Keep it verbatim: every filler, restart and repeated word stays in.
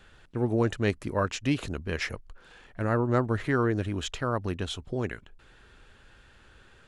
They were going to make the archdeacon a bishop, and I remember hearing that he was terribly disappointed.